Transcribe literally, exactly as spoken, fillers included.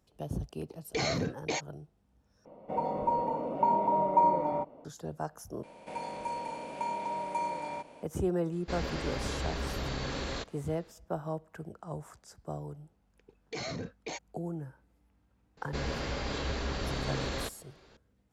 besser geht als allen anderen. So schnell wachsen. Erzähl mir lieber, wie du es schaffst, die Selbstbehauptung aufzubauen, ohne andere zu verletzen.